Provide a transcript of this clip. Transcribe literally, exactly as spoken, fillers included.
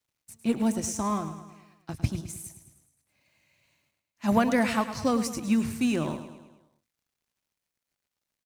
It was a song of peace. I wonder how close you feel